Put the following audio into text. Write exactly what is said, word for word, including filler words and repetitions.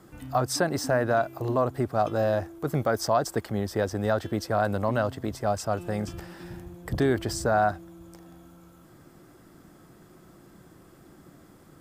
I would certainly say that a lot of people out there, within both sides of the community, as in the L G B T I and the non-L G B T I side of things, could do with just uh,